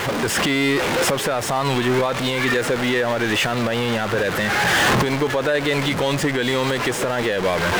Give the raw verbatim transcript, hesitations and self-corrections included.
इसकी सबसे आसान वजूहत ये है कि जैसे अभी ये हमारे रिशान भाई हैं यहाँ पे रहते हैं, तो इनको पता है कि इनकी कौन सी गलियों में किस तरह के अहबाब हैं।